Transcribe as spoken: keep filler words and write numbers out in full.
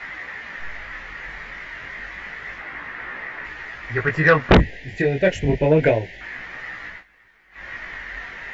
Я потерял путь. Сделано так, чтобы помогал.